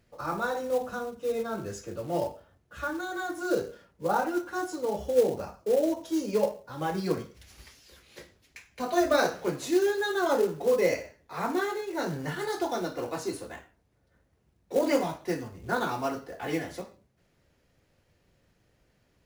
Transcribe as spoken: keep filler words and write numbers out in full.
あまりの関係なんですけども、必ず割る数の方が大きいよ、余りより。例えば、これじゅうななわるごで余りがななとかになったらおかしいですよね。ごで割ってんのになな余るってありえないでしょ。